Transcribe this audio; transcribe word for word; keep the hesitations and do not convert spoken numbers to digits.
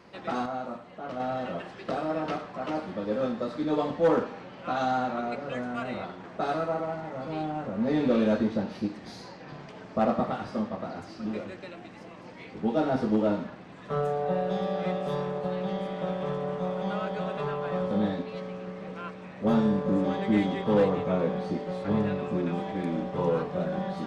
Tarap, tararap, tararap, tararap. Diba gano'n? Tapos ginawang four. Tararara, tararara. Ngayon gawin natin siyang six. Para pataas ng pataas. Subukan na, subukan. One, two, three, four, five, six. One, two, three, four, five, six.